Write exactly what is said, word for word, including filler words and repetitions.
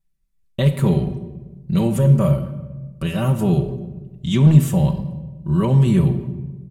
Echo, November, Bravo, Uniform, Romeo.